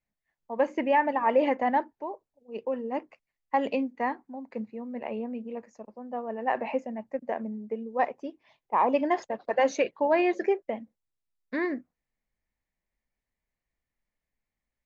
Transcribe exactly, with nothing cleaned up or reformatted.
هو بس بيعمل عليها تنبؤ ويقول لك هل أنت ممكن في يوم من الأيام ييجي لك السرطان ده والّا لأ، بحيث إنك تبدأ من دلوقتي تعالج نفسك، فده شيء كويس جدًا. إمم.